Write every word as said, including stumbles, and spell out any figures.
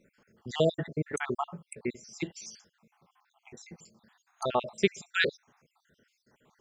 nine divided by one, it is six. six. Uh, six squared.